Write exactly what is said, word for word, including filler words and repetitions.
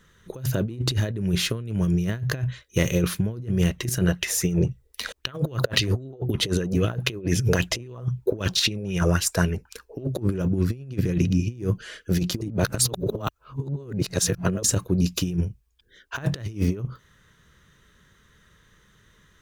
kuwa thabiti hadi mwishoni mwa miaka ya elfu moja mia tisa na tisini. Tangu wakati huo uchezaji wake ulizingatiwa kuwa chini ya wastani, huku vilabu vingi vya ligi hiyo vikiwa kasoko kwa Hugo Di Stefano kujikimu. Hata hivyo